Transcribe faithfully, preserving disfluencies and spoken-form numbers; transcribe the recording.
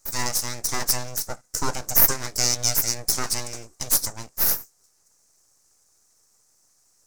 Version Cajun recorded the film again using Cajun instruments.